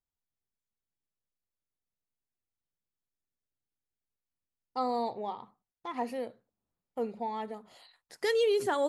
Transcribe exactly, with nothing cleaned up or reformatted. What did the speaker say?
嗯，哇，那还是很夸张。跟你比起来，我